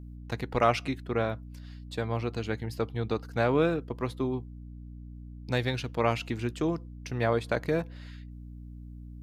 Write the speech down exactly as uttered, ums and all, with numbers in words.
takie porażki, które cię może też w jakimś stopniu dotknęły? Po prostu największe porażki w życiu? Czy miałeś takie?